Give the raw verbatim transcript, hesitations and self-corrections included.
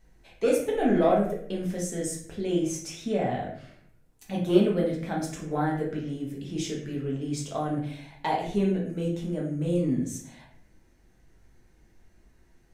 There's been a lot of emphasis placed here, again, when it comes to why they believe he should be released, on uh, him making amends